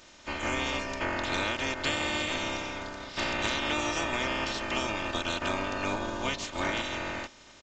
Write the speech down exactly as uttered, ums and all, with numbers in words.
Green bloody day. I know the wind is blowing, but I don't know which way.